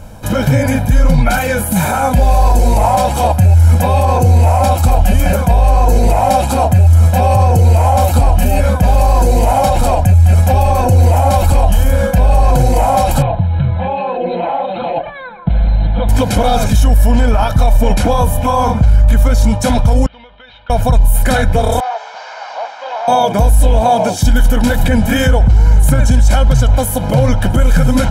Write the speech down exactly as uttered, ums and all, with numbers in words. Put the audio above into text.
باغيين يديروا معايا الزحام راهو معاقة راهو معاقة راهو معاقة راهو معاقة راهو معاقة راهو معاقة راهو معاقة راهو معاقة. البراس كيشوفوني العقف والباصدام كيفاش انت مقود كفرت سكاي دراب هاد هصل هاد الشي اللي فترنا كنديرو ساجين شحال باش يتصبعو الكبير خدمة